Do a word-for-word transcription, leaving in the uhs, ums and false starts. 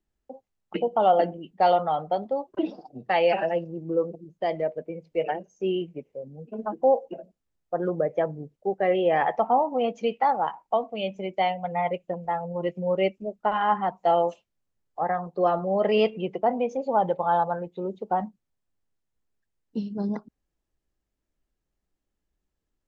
Aku kalau lagi kalau nonton tuh kayak lagi belum bisa dapet inspirasi gitu. Mungkin aku perlu baca buku kali ya. Atau kamu punya cerita nggak? Kamu punya cerita yang menarik tentang murid-muridmu kah? Atau orang tua murid gitu kan? Biasanya suka ada pengalaman lucu-lucu kan? Ih, banyak.